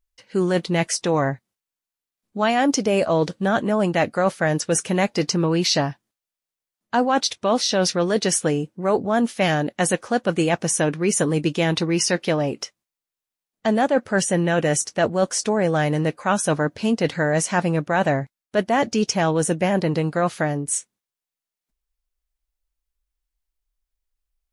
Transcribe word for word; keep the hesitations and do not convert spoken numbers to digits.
who lived next door. Why I'm today old not knowing that Girlfriends was connected to Moesha. I watched both shows religiously, wrote one fan as a clip of the episode recently began to recirculate. Another person noticed that Wilk's storyline in the crossover painted her as having a brother, but that detail was abandoned in Girlfriends.